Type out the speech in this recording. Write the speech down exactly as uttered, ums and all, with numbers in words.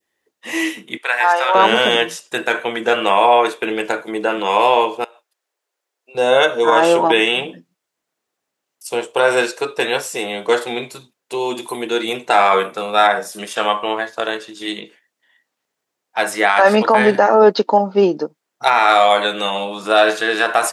Ir pra restaurante, tentar comida nova, experimentar comida nova. Né? Eu ah, acho eu bem... Amo. São os prazeres que eu tenho, assim. Eu gosto muito do, de comida oriental. Então, ah, se me chamar pra um restaurante de asiático... Vai me convidar, é... eu te convido. Ah, olha, não. Já, já tá